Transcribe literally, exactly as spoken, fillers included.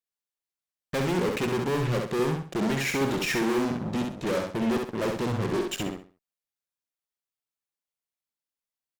Having a capable helper to make sure the children did their homework lightened her load too.